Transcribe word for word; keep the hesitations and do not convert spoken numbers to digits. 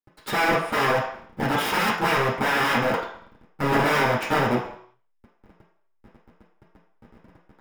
Chapter four, and the sharp road ran out, and the road troubled.